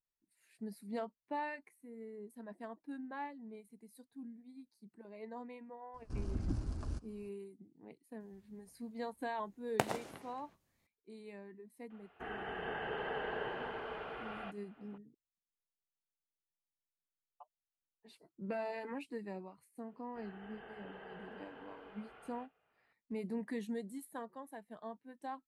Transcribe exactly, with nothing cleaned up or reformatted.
Je me souviens pas que c'est ça m'a fait un peu mal, mais c'était surtout lui qui pleurait énormément et et ouais, ça me je me souviens ça un peu, l'effort et heu, le fait de m'être, heu, ouais, de de je bah, moi, je devais avoir cinq ans et lui, heu, il devait avoir huit ans. Mais donc, heu, je me dis cinq ans, ça fait un peu tard